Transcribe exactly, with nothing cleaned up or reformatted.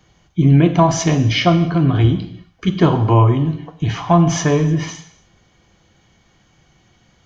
Il met en scène Sean Connery, Peter Boyle et Frances.